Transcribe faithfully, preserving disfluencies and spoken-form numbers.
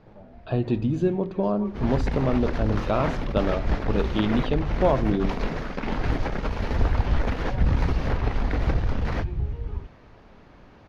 Alte Dieselmotoren musste man mit einem Gasbrenner oder Ähnlichem vorglühen.